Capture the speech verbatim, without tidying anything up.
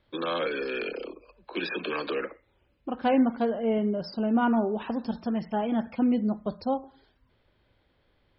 kursi doona doona marka imaka Suleymaano waxaad u tartamaysaa inaad ka mid noqoto